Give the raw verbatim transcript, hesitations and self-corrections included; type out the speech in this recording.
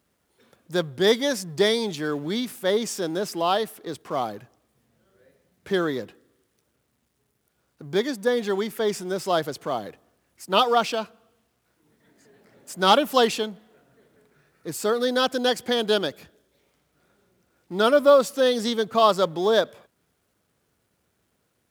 The biggest danger we face in this life is pride. Period. The biggest danger we face in this life is pride. It's not Russia. It's not inflation. It's certainly not the next pandemic. None of those things even cause a blip